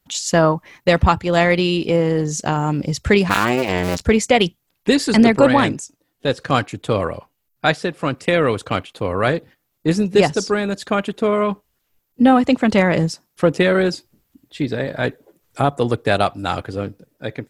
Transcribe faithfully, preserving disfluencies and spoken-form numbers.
So their popularity is um, is pretty high and it's pretty steady. This is and the they're brand good wines. That's Contratoro. I said Frontera is Contratoro, right? Isn't this yes. the brand that's Contratoro? No, I think Frontera is. Frontera is? Jeez, I, I, I'll have to look that up now because I, I can